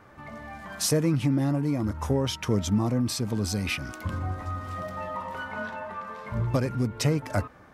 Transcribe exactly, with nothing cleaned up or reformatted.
setting humanity on a course towards modern civilization. But it would take a